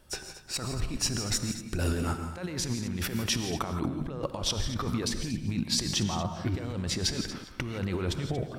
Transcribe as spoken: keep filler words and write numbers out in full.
Så kan du helt sikkert også lide Bladvenner. Der læser vi nemlig femogtyve år gamle ugeblade, og så hygger vi os helt vildt sindssygt meget. Jeg hedder Mathias Helt, du hedder Nicolas Nybro,